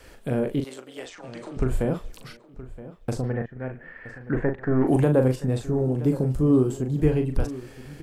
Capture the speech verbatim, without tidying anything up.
euh, et les obligations dès qu'on peut le faire. L'Assemblée nationale, le fait qu'au-delà de la vaccination, dès qu'on peut se libérer du pass